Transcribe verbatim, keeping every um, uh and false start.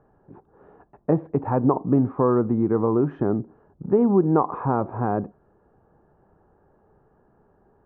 If it had not been for the revolution, they would not have had